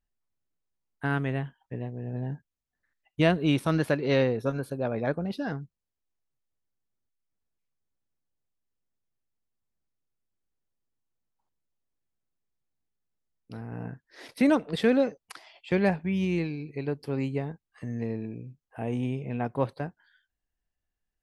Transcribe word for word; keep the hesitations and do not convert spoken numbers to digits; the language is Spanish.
Ah, mira, mira, mira, mira. ¿Ya? ¿Y son de, sali- eh, son de salir a bailar con ella? Ah. Sí, no, yo, lo- yo las vi el, el otro día en el, ahí en la costa.